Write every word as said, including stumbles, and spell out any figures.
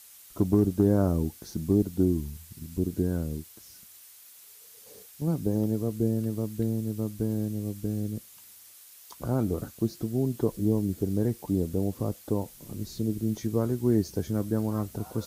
Scoburdeaux, burdu, burdeaux. Va bene, va bene, va bene, va bene, va bene. Allora, a questo punto io mi fermerei qui. Abbiamo fatto la missione principale questa, ce ne abbiamo un'altra qua